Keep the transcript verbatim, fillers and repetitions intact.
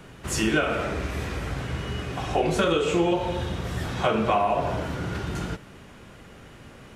急了，红色的书很薄。